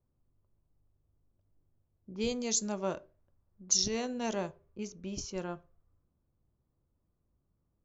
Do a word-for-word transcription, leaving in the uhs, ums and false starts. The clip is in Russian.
денежного дженнера из бисера